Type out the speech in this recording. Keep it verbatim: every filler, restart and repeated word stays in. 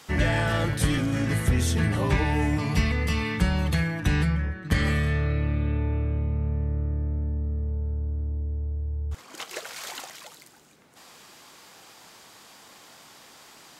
Down to the fishing hole.